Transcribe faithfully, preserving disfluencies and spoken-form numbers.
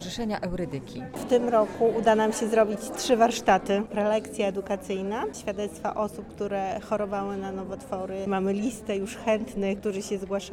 Stowarzyszenia Eurydyki. W tym roku uda nam się zrobić trzy warsztaty. Prelekcja edukacyjna, świadectwa osób, które chorowały na nowotwory. Mamy listę już chętnych, którzy się zgłaszają.